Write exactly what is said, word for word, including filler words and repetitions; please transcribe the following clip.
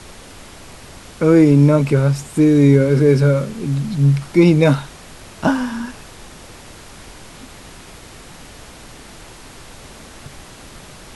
Uy, no, qué fastidio es eso. Uy, no.